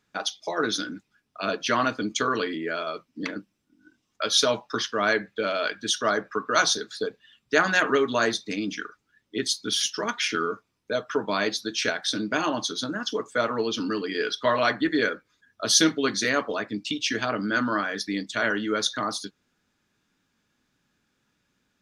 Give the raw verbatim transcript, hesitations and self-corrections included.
that's partisan. Uh, Jonathan Turley, uh, you know, a self-prescribed, uh, described progressive, said, down that road lies danger. It's the structure that provides the checks and balances. And that's what federalism really is. Carla, I'll give you a, a simple example. I can teach you how to memorize the entire U S Constitution.